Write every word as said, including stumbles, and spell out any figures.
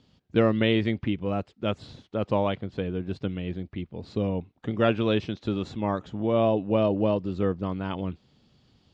they're amazing people. That's that's that's all I can say. They're just amazing people. So congratulations to the Smarks. Well, well, well deserved on that one.